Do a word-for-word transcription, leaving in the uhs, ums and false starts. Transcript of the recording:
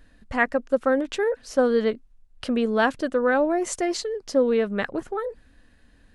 pack up the furniture so that it can be left at the railway station till we have met with one?